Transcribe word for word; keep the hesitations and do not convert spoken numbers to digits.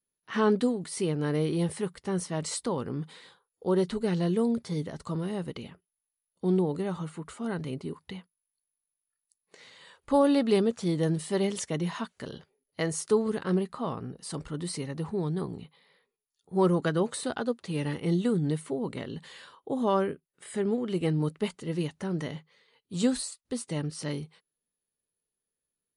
Han dog senare i en fruktansvärd storm och det tog alla lång tid att komma över det. Och några har fortfarande inte gjort det. Polly blev med tiden förälskad i Huckle, en stor amerikan som producerade honung. Hon råkade också adoptera en lunnefågel och har, förmodligen mot bättre vetande, just bestämt sig